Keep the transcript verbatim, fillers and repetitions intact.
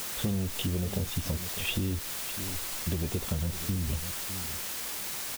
Ceux qui venaient ainsi s'en sanctifier devaient être invincibles.